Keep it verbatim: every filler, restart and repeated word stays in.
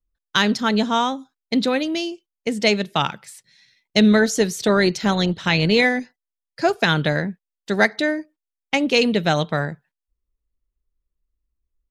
I'm Tanya Hall, and joining me is David Fox, immersive storytelling pioneer, co-founder, director, and game developer.